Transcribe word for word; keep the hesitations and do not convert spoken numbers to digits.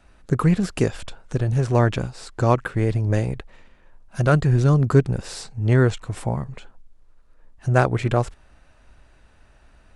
The greatest gift that in his largesse God creating made, and unto his own goodness nearest conformed, and that which he doth